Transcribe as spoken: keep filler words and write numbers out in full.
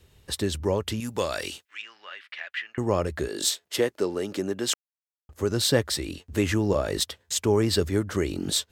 is brought to you by Real Life Captioned Eroticas. Check the link in the description for the sexy, visualized stories of your dreams.